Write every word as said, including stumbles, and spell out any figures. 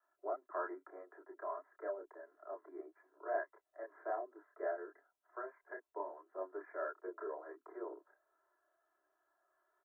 One party came to the gaunt skeleton of the ancient wreck and found the scattered, fresh-picked bones of the shark the girl had killed.